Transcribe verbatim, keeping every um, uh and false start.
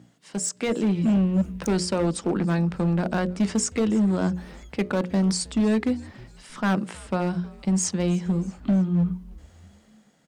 forskellige mm. på så utrolig mange punkter, og de forskelligheder kan godt være en styrke frem for en svaghed. Mm.